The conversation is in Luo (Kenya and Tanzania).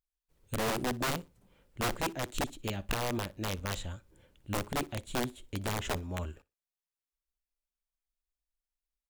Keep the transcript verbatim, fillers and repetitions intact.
Rew ugwe, lokri achich e apaya ma Naivasha, lokri achich e Junction Mall.